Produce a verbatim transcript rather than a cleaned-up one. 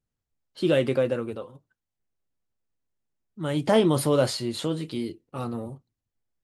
被害でかいだろうけど。まあ、痛いもそうだし、正直、あの、